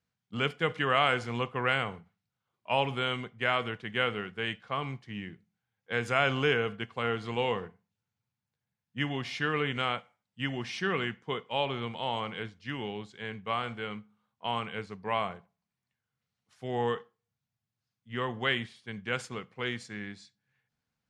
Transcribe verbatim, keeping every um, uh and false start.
Lift up your eyes and look around. All of them gather together. They come to you. As I live, declares the Lord. You will surely not, you will surely put all of them on as jewels and bind them on as a bride. For your waste and desolate places